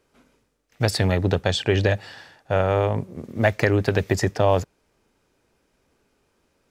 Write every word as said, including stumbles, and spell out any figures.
Beszéljünk meg Budapestről is, de uh, megkerülted egy picit az